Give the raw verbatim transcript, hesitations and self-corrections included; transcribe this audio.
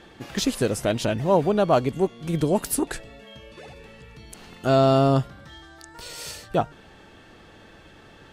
Geschichte, das Kleinstein. Oh, wunderbar. Geht, wo, geht ruckzuck. Äh, ja.